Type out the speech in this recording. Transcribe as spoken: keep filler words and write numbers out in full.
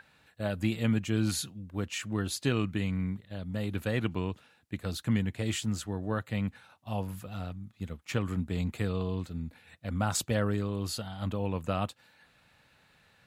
uh, the images which were still being uh, made available because communications were working of, um, you know, children being killed and uh, mass burials and all of that.